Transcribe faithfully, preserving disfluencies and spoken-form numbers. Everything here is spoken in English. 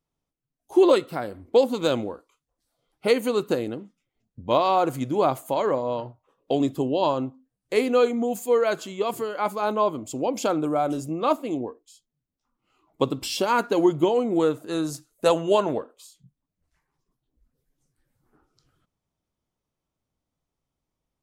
Kuloi kayim. Both of them work. Hefer l'teinim. But if you do hafara only to one, einoi mufer achi yofer afla anovim. So one pshat in the Ran is nothing works. But the pshat that we're going with is that one works.